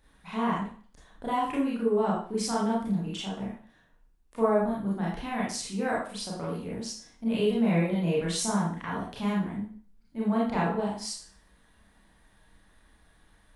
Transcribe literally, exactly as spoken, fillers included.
had, but after we grew up, we saw nothing of each other, for I went with my parents to Europe for several years, and Ada married a neighbor's son, Alec Cameron, and went out west.